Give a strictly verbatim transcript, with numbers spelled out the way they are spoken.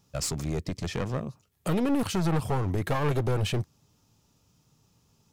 הסובייטית לשעבר? אני מניח שזה נכון, בעיקר לגבי אנשים